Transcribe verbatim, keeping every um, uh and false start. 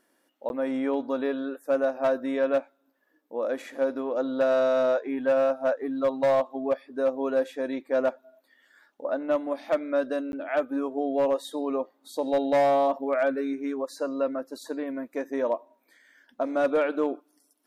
ومن يضلل فلا هادي له وأشهد أن لا إله إلا الله وحده لا شريك له وأن محمدا عبده ورسوله صلى الله عليه وسلم تسليما كثيرا. أما بعد،